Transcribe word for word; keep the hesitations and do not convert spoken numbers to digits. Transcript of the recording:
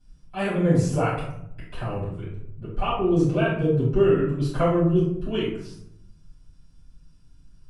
I have an exact account of it. The papa was glad that the bird was covered with twigs.